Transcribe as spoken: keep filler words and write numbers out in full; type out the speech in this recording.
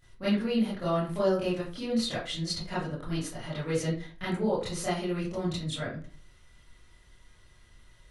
When Green had gone, Foyle gave a few instructions to cover the points that had arisen and walked to Sir Hilary Thornton's room.